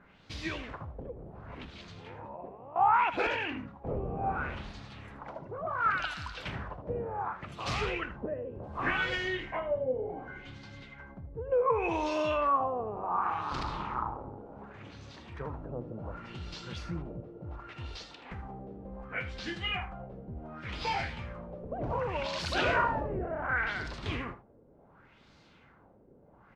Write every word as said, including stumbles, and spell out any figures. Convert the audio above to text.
Don't contemplate. Proceed. Let's keep it up. Fight!